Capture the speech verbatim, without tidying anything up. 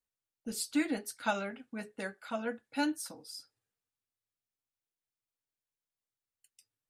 The students colored with their colored pencils.